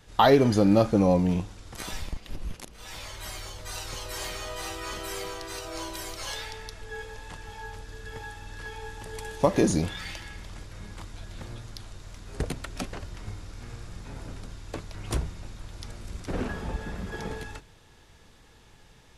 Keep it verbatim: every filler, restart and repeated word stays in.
Items are nothing on me. Fuck is he?